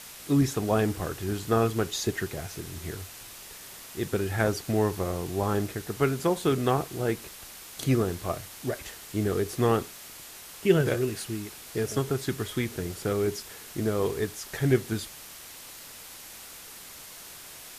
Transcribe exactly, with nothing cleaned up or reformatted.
at least the lime part. There's not as much citric acid in here. It, but it has more of a lime character. But it's also not like key lime pie. Right. You know, it's not... Key lime's really sweet. Yeah, it's so. not that super sweet thing. So it's, you know, it's kind of this